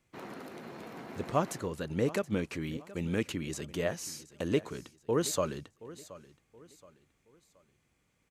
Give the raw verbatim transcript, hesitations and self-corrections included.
The particles that make up mercury when mercury is a gas, a liquid, or a solid.